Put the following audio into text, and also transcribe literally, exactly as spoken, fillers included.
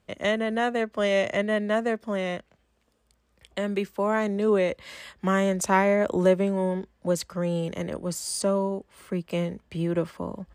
and another plant and another plant. And before I knew it, my entire living room was green, and it was so freaking beautiful.